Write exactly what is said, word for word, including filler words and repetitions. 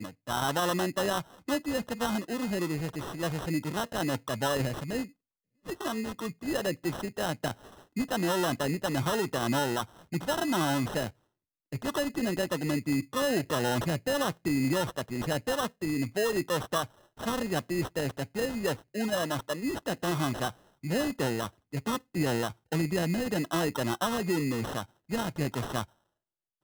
No päävalmentaja, näkyy ehkä vähän urheilullisesti sellaisessa niinku räkänettävaiheessa. Me ei mitään niinku tiedetty sitä, että mitä me ollaan tai mitä me halutaan olla. Mut varmaan on se, että joka ikinen kerta kun mentiin kaukaloon, siellä pelattiin jostakin, siellä pelattiin voitosta, sarjapisteistä, playoff-unelmasta, mistä tahansa. Voitolla ja tappiolla oli vielä meidän aikana A-junnuissa, jääkiekossa